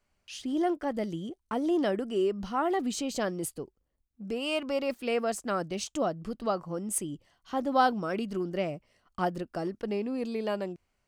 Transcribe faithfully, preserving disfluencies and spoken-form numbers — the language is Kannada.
ಶ್ರೀಲಂಕಾದಲ್ಲಿ ಅಲ್ಲಿನ್ ಅಡುಗೆ ಭಾಳ ವಿಶೇಷ ಅನ್ನಿಸ್ತು. ಬೇರ್ಬೇರೆ ಫ್ಲೇವರ್ಸ್‌ನ ಅದೆಷ್ಟ್ ಅದ್ಭುತ್ವಾಗ್ ಹೊಂದ್ಸಿ ಹದವಾಗ್ ಮಾಡಿದ್ರೂಂದ್ರೆ ಅದ್ರ್ ಕಲ್ಪನೆನೂ ಇರ್ಲಿಲ್ಲ ನಂಗೆ.